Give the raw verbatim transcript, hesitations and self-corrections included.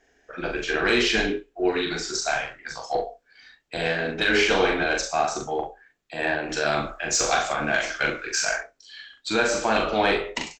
for another generation, or even society as a whole. And they're showing that it's possible, and um, and so I find that incredibly exciting. So that's the final point.